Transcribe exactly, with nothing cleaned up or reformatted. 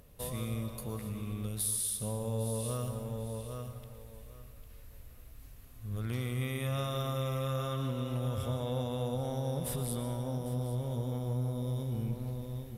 في كل الساعة وليا وحافظا